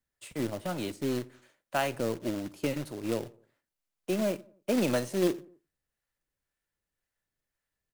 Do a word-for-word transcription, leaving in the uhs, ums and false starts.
去，好像也是待个五天左右。因为，哎，你们是